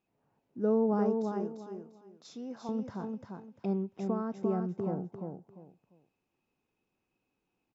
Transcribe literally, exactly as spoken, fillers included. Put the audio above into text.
Low Y Q, Chi Hong Tat, and Chua Tian Po.